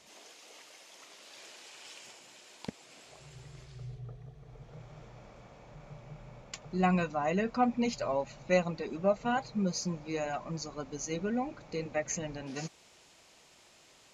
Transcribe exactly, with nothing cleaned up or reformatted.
Langeweile kommt nicht auf. Während der Überfahrt müssen wir unsere Besäbelung den wechselnden Wind